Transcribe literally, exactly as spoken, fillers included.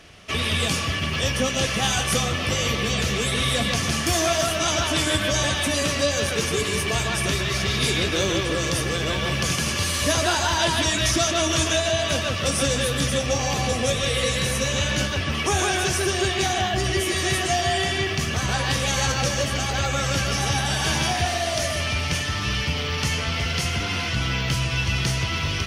Into the gods on David, who has not to reflect in this between his mind station, you know just well. Now the eyes picture the women, as if we can walk away and say, where is the thing that is his name? I got this power of life.